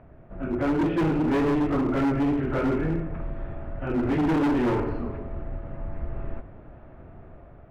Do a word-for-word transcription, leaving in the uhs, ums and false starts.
And conditions vary from country to country and regionally also.